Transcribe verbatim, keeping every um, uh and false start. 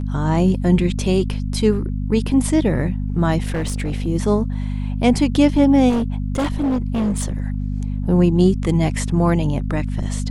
I undertake to reconsider my first refusal and to give him a definite answer when we meet the next morning at breakfast.